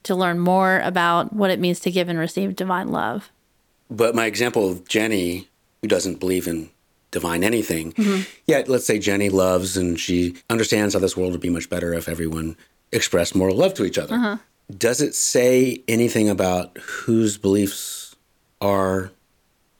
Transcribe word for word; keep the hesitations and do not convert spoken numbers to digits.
to learn more about what it means to give and receive divine love. But my example of Jenny, who doesn't believe in divine anything, mm-hmm. yet let's say Jenny loves and she understands how this world would be much better if everyone expressed more love to each other. Uh-huh. Does it say anything about whose beliefs are